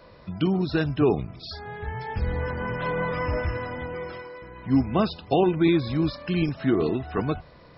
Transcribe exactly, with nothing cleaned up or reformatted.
Do's and don'ts. You must always use clean fuel from a